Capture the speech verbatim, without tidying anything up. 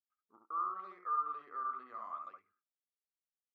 early, early, early on, like